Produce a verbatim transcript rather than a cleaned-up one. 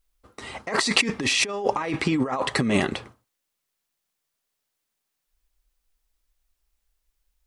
Execute the show I P route command.